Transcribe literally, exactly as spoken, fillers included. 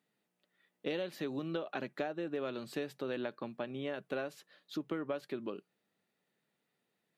Era el segundo arcade de baloncesto de la compañía tras Super Basketball.